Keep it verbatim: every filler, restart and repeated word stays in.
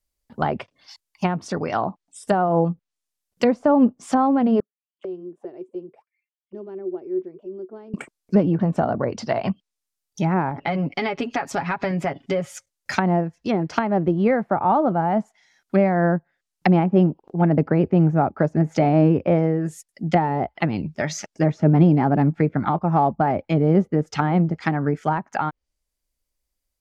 like hamster wheel. So there's so so many things that I think no matter what your drinking look like that you can celebrate today. Yeah. And and I think that's what happens at this kind of, you know, time of the year for all of us, where, I mean, I think one of the great things about Christmas Day is that, I mean, there's there's so many now that I'm free from alcohol, but it is this time to kind of reflect on